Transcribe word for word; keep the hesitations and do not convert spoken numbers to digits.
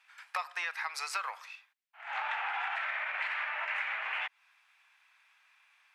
تغطية حمزة زروخي.